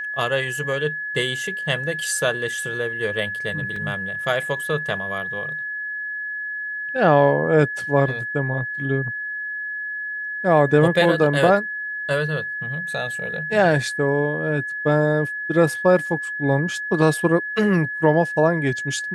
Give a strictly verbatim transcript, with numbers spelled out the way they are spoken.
Arayüzü böyle değişik hem de kişiselleştirilebiliyor Hı renklerini hı. bilmem ne. Firefox'ta da tema vardı orada. Ya o, evet vardı Evet. deme hatırlıyorum. Ya demek Opera'da oradan evet. ben Evet evet. Hı hı. Sen söyle. ya işte o evet ben biraz Firefox kullanmıştım. Daha sonra Chrome'a falan geçmiştim.